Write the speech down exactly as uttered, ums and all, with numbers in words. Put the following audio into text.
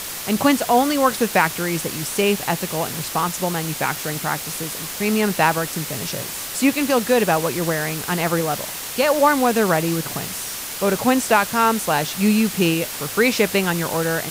And Quince only works with factories that use safe, ethical, and responsible manufacturing practices and premium fabrics and finishes. So you can feel good about what you're wearing on every level. Get warm weather ready with Quince. Go to quince.com slash UUP for free shipping on your order